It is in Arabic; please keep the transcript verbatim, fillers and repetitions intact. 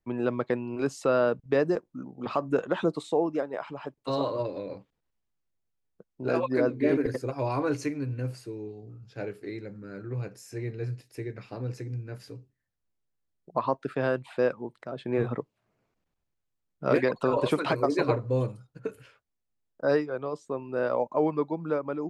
من لما كان لسه بادئ ولحد رحلة الصعود، يعني أحلى حتة اه صح؟ اه اه. لا لا هو دي كان قد إيه جامد كان. الصراحة، وعمل سجن لنفسه ومش عارف ايه، لما قالوا له هتتسجن لازم تتسجن، راح عمل سجن لنفسه. وحط فيها أنفاق وبتاع عشان اه يهرب. آه، يا جا- طب هو أنت اصلا شفت كان حاجة على اوريدي السفر؟ هربان. أيوة، أنا أصلا آه، أول ما جملة ملقوه